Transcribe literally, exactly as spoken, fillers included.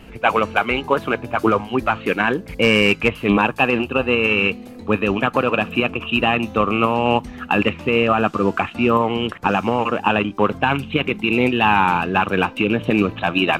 espectáculo flamenco, es un espectáculo muy pasional eh, que se marca dentro de, pues de una coreografía que gira en torno al deseo, a la provocación, al amor, a la importancia que tienen la, las relaciones en nuestra vida.